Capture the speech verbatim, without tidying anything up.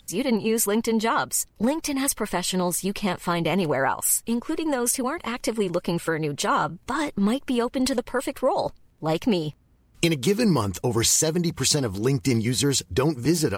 you didn't use LinkedIn Jobs. LinkedIn has professionals you can't find anywhere else, including those who aren't actively looking for a new job, but might be open to the perfect role, like me. In a given month, over seventy percent of LinkedIn users don't visit